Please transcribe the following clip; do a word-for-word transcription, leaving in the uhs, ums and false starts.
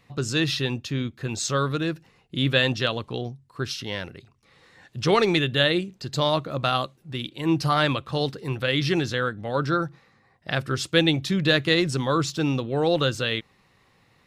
opposition to conservative evangelical Christianity. Joining me today to talk about the end-time occult invasion is Eric Barger. After spending two decades immersed in the world as a